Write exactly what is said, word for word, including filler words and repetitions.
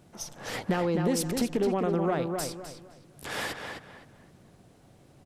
Now in this particular one on the right,